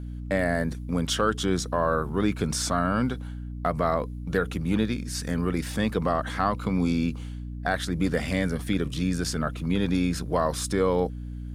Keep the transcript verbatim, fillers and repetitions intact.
And when churches are really concerned about their communities and really think about how can we actually be the hands and feet of Jesus in our communities while still